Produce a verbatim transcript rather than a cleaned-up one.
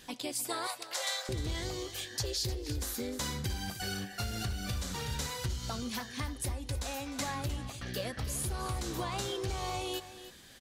I guess 三人只身如此ต้องหักห้ามใจตัวเองไว้เก็บซ่อนไว้ใน